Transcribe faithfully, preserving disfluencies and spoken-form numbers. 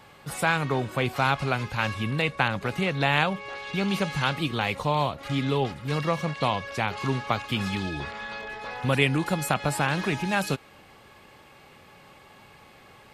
สร้างโรงไฟฟ้าพลังถ่านหินในต่างประเทศแล้วยังมีคำถามอีกหลายข้อที่โลกยังรอคำตอบจากกรุงปักกิ่งอยู่มาเรียนรู้คำศัพท์ภาษาอังกฤษที่น่าสนใจ